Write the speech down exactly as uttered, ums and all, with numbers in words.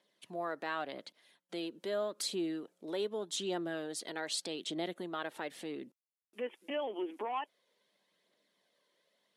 more about it. The bill to label G M Os in our state, genetically modified food. This bill was brought